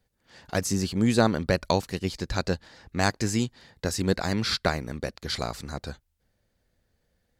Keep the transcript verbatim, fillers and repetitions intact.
Als sie sich mühsam im Bett aufgerichtet hatte, merkte sie, dass sie mit einem Stein im Bett geschlafen hatte.